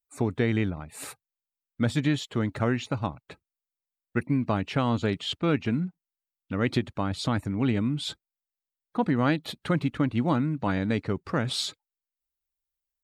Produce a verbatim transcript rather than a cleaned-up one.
for daily life. Messages to encourage the heart. Written by Charles H. Spurgeon. Narrated by Scythen Williams. Copyright twenty twenty-one by Anako Press.